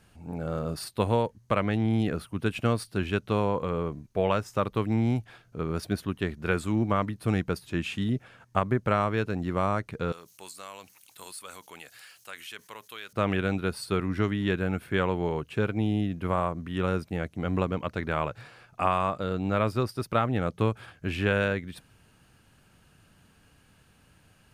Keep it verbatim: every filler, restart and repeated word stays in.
Z toho pramení skutečnost, že to pole startovní ve smyslu těch drezů má být co nejpestřejší, aby právě ten divák poznal toho svého koně. Takže proto je tam jeden dres růžový, jeden fialovo-černý, dva bílé s nějakým emblemem a tak dále. A narazil jste správně na to, že když